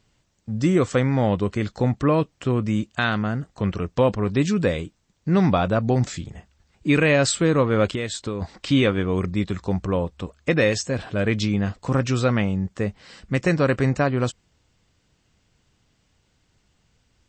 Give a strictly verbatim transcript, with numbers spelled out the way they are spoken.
Dio fa in modo che il complotto di Aman contro il popolo dei Giudei non vada a buon fine. Il re Assuero aveva chiesto chi aveva ordito il complotto ed Ester, la regina, coraggiosamente, mettendo a repentaglio la